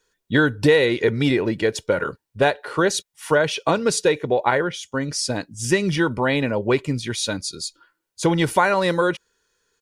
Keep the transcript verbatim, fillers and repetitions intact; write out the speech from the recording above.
your day immediately gets better. That crisp, fresh, unmistakable Irish Spring scent zings your brain and awakens your senses. So when you finally emerge